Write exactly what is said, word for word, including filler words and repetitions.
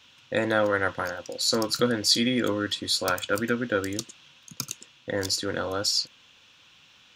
And now we're in our pineapple. So let's go ahead and cd over to slash www, and let's do an ls.